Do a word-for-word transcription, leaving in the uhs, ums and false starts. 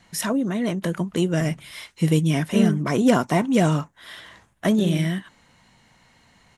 sáu giờ mấy là em từ công ty về, thì về nhà phải Ừ. gần bảy giờ tám giờ ở Ừ. nhà.